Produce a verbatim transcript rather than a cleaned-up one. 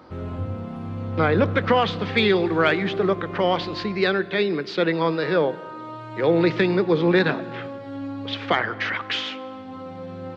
And I looked across the field where I used to look across and see the entertainment sitting on the hill. The only thing that was lit up was fire trucks.